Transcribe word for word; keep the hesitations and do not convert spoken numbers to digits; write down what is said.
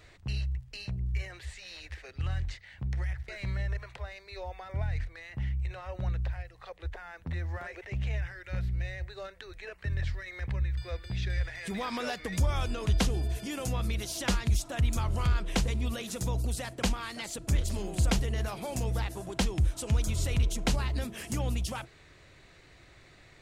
Eat, eat M Cs for lunch, breakfast. Hey, man, they've been playing me all my life, man. You know, I won a title a couple of times, did right, but they can't hurt us, man. We're gonna do it. Get up in this ring, man. Put on these gloves. Let me show you how to handle it. You want me to let the world know the truth. You don't want me to shine. You study my rhyme, then you laser vocals at the mine. That's a bitch move, something that a homo rapper would do. So when you say that you platinum, you only drop